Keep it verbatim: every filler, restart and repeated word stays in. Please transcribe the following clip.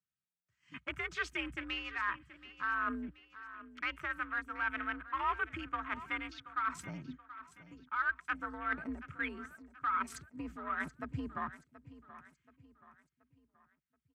It's interesting to me that um, it says in verse eleven, when all the people had finished crossing, the ark of the Lord and the priests crossed before the people.